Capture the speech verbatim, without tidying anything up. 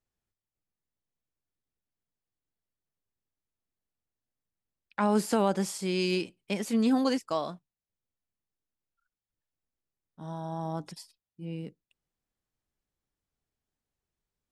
あ、嘘、私、え、それ日本語ですか？ああー、私、